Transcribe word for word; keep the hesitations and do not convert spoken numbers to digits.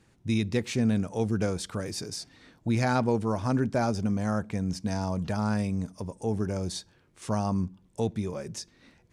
the addiction and overdose crisis. We have over one hundred thousand Americans now dying of overdose from opioids.